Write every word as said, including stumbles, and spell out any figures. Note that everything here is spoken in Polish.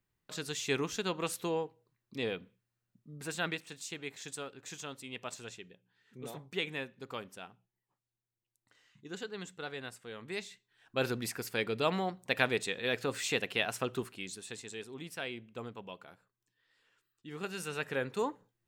Czy coś się ruszy, to po prostu, nie wiem, zaczynam biec przed siebie krzyco, krzycząc i nie patrzę za siebie. Po no. prostu biegnę do końca. I doszedłem już prawie na swoją wieś, bardzo blisko swojego domu. Taka wiecie, jak to wsie, takie asfaltówki, że przecież że jest ulica i domy po bokach. I wychodzę za zakrętu